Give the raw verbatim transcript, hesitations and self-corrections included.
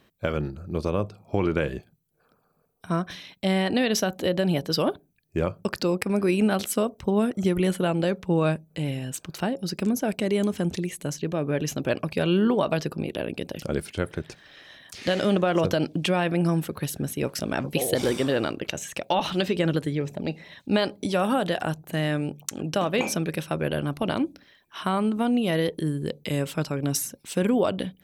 även något annat Holiday. Ja, eh, nu är det så att den heter så. Ja. Och då kan man gå in alltså på Julia Selander på eh, Spotify och så kan man söka det i en offentlig lista så det är bara att börja lyssna på den. Och jag lovar att du kommer gilla den, Günther. Ja, det är förträffligt. Den underbara så. låten Driving Home for Christmas är också med visserligen oh. i den andra klassiska. Åh, oh, nu fick jag ändå lite julstämning. Men jag hörde att eh, David som brukar förbereda den här podden, han var nere i eh, företagarnas förråd